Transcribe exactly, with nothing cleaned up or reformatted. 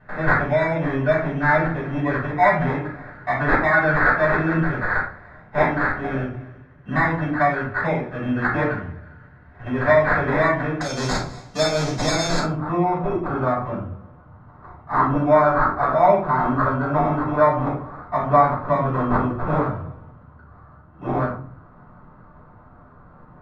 First of all, we recognized that we were the object of his father's special interest, thanks to his multicolored coat that he was given. He was also the object of his brother's jealous and cruel hatred of him. And he was at all times and remains the object of God's providential care. We were